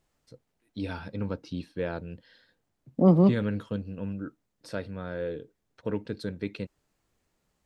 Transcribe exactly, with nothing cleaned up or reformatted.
ja, innovativ werden, Mhm. Firmen gründen, um, sag ich mal, Produkte zu entwickeln,